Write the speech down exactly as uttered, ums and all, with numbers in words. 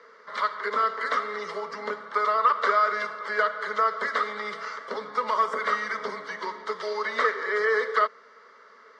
हक ना करीनी हो जू मित्रा ना प्यारे उत्ते अख ना करीनी धुंध महा शरीर धुंधी गुत्त गोरीए